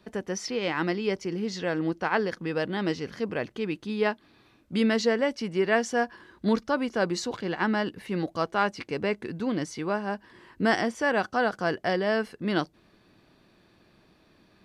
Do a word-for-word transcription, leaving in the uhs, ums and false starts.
تسريع عملية الهجرة المتعلق ببرنامج الخبرة الكيبيكية بمجالات دراسة مرتبطة بسوق العمل في مقاطعة كيبيك دون سواها، ما أثار قلق الآلاف من